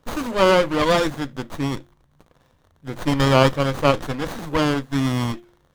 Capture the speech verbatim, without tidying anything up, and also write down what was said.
this is where I realized that the team, the team A I kind of sucks, and this is where the